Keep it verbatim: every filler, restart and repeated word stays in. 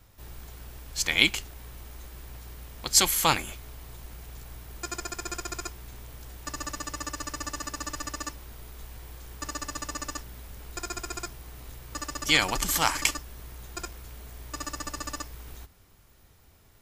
Snake? What's so funny? Yo, what the fuck?